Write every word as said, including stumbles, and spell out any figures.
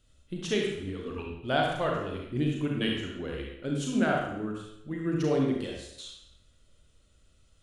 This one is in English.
He chaffed me a little, laughed heartily in his good-natured way, and soon afterwards we rejoined the guests.